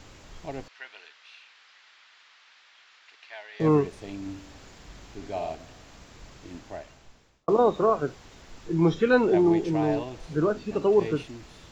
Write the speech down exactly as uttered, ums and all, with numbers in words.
What a privilege to carry everything to God in prayer. خلاص راحت. المشكلة إنه إنه دلوقتي في تطور في